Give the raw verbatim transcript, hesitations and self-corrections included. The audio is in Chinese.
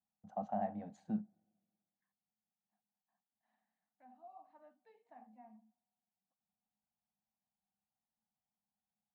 早餐还没有吃。然后他的队长讲，